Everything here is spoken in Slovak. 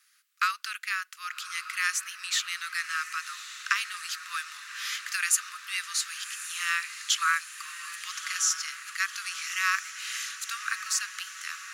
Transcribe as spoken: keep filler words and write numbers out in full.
Autorka a tvorkyňa krásnych myšlienok a nápadov, aj nových pojmov, ktoré zamotňuje vo svojich knihách, článkoch, v podcaste, v kartových hrách, v tom, ako sa pýta.